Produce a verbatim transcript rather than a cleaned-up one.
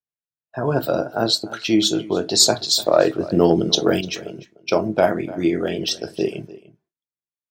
However, as the producers were dissatisfied with Norman's arrangement, John Barry rearranged the theme.